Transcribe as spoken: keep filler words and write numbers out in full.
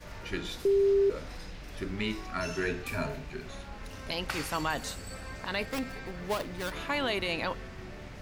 to meet our great challenges. Thank you so much. And I think what you're highlighting,